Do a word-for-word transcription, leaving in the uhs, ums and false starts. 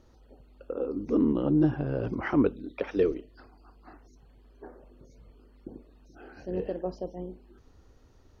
نظن أنه محمد الكحلاوي سنة أربعة وسبعين.